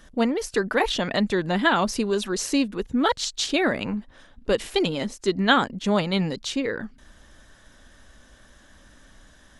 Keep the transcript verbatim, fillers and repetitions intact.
When Mister Gresham entered the house, he was received with much cheering, but Phineas did not join in the cheer.